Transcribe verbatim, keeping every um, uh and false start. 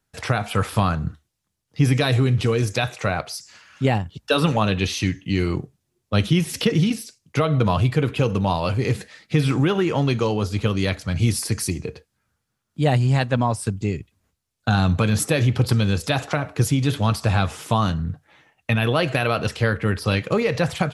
traps are fun. He's a guy who enjoys death traps. Yeah. He doesn't want to just shoot you. Like he's he's drugged them all. He could have killed them all. If, if his really only goal was to kill the X-Men, he's succeeded. Yeah, he had them all subdued. Um, but instead he puts them in this death trap because he just wants to have fun. And I like that about this character. It's like, oh yeah, death traps